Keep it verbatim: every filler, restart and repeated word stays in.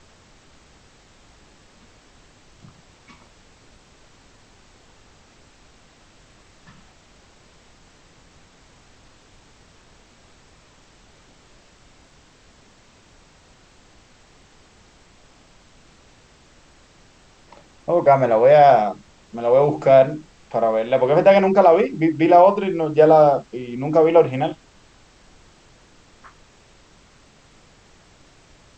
Ok, me la voy a, me la voy a buscar para verla, porque es verdad que nunca la vi, vi, vi la otra y, no, ya la, y nunca vi la original.